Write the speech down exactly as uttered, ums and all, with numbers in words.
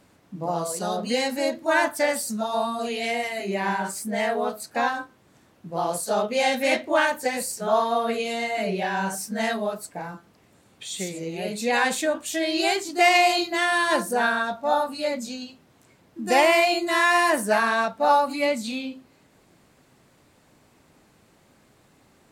Bo sobie wypłacę swoje jasne łocka, bo sobie wypłacę swoje jasne łocka. Przyjedź, Jasiu, przyjedź, dej na zapowiedzi, dej na zapowiedzi.